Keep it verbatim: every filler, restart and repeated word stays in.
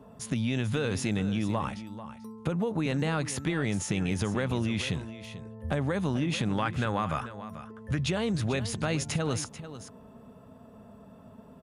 the universe in a new light. But what we are now experiencing is a revolution. A revolution like no other. The James Webb Space Telescope